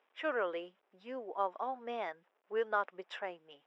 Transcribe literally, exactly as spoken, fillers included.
Surely you of all men will not betray me."